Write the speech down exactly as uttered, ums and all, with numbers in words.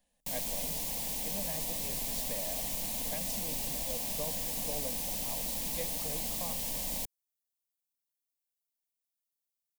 At length, in an agony of despair, fancying he heard a dog fall into the house, he gave a great cry.